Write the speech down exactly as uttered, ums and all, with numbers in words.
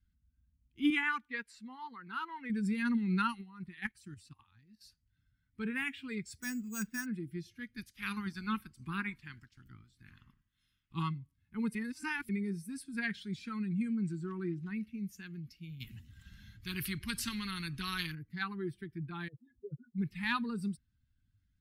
E-out gets smaller. Not only does the animal not want to exercise, but it actually expends less energy. If you restrict its calories enough, its body temperature goes down. Um, and what's happening is this was actually shown in humans as early as nineteen seventeen, that if you put someone on a diet, a calorie-restricted diet, metabolism